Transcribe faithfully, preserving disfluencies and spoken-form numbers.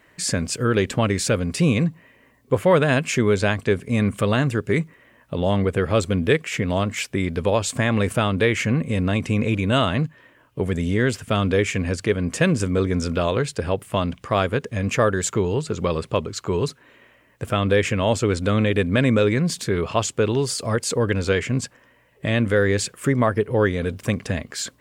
since early twenty seventeen. Before that, she was active in philanthropy. Along with her husband Dick, she launched the DeVos Family Foundation in nineteen eighty-nine. Over the years, the foundation has given tens of millions of dollars to help fund private and charter schools as well as public schools. The foundation also has donated many millions to hospitals, arts organizations, and various free market-oriented think tanks.